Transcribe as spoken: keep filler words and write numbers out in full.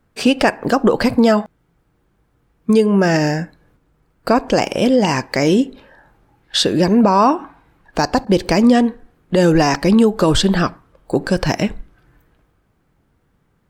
khía cạnh góc độ khác nhau. Nhưng mà có lẽ là cái sự gắn bó và tách biệt cá nhân đều là cái nhu cầu sinh học của cơ thể.